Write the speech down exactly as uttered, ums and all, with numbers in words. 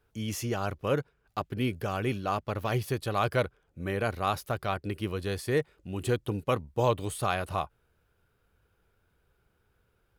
ای C R پر اپنی گاڑی لاپرواہی سے چلا کر میرا راستہ کاٹنے کی وجہ سے مجھے تم پر بہت غصہ آیا تھا۔